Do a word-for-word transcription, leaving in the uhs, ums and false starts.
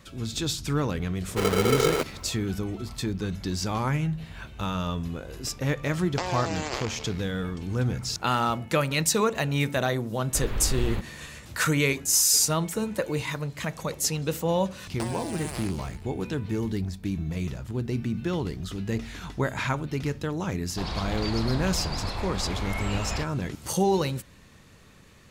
was just thrilling. I mean, from the music to the to the design, um, every department pushed to their limits. Um, going into it, I knew that I wanted to create something that we haven't kind of quite seen before. Okay, what would it be like? What would their buildings be made of? Would they be buildings? Would they, where, how would they get their light? Is it bioluminescence? Of course, there's nothing else down there. Pulling